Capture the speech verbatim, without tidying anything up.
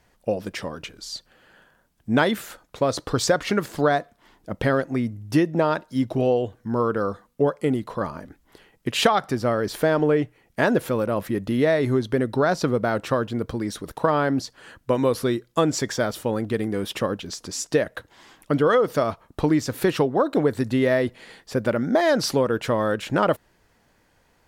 all the charges. Knife plus perception of threat apparently did not equal murder or any crime. It shocked Azaria's family and the Philadelphia D A, who has been aggressive about charging the police with crimes, but mostly unsuccessful in getting those charges to stick. Under oath, a police official working with the D A said that a manslaughter charge, not a